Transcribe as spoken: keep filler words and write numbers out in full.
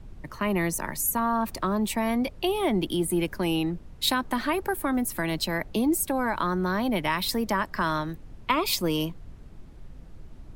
Recliners are soft, on-trend, and easy to clean. Shop the high-performance furniture in-store or online at Ashley dot com. Ashley.